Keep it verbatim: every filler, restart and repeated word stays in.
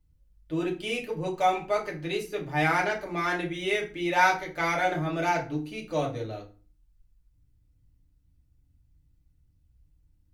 तुर्कीक भूकम्पक दृश्य भयानक मानवीय पीड़ाक कारण हमरा दुखी कऽ देलक।